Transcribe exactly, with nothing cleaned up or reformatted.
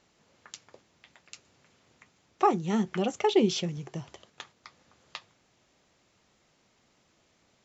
понятно, расскажи еще анекдот.